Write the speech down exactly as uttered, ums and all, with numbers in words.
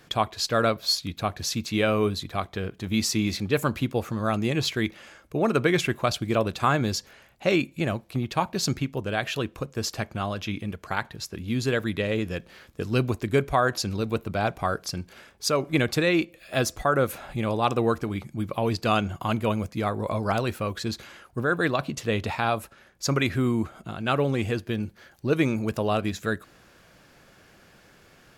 talk to startups, you talk to C T Os, you talk to, to V Cs, and different people from around the industry. But one of the biggest requests we get all the time is, hey, you know, can you talk to some people that actually put this technology into practice, that use it every day, that that live with the good parts and live with the bad parts? And so, you know, today, as part of, you know, a lot of the work that we, we've always done ongoing with the O'Reilly folks, is we're very, very lucky today to have somebody who uh, not only has been living with a lot of these very